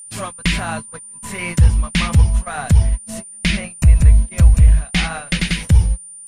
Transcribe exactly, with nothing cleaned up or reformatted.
Traumatized, wiping tears as my mama cried. See the pain in the guilt in her eyes.